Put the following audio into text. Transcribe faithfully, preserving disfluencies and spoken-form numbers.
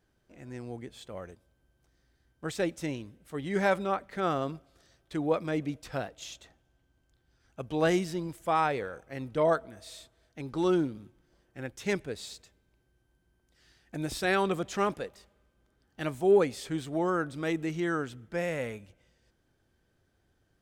and then we'll get started. Verse eighteen, for you have not come to what may be touched, a blazing fire and darkness and gloom and a tempest and the sound of a trumpet and a voice whose words made the hearers beg.